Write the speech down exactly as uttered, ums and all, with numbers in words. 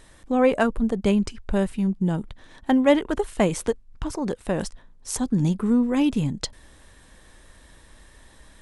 Laurie opened the dainty perfumed note and read it with a face that, puzzled at first, suddenly grew radiant.